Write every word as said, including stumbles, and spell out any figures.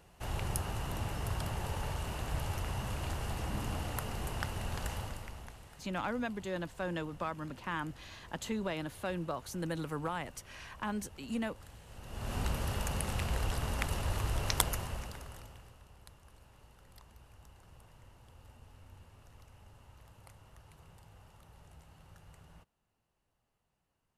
You know, I remember doing a phono with Barbara McCann, a two-way in a phone box in the middle of a riot. And, you know...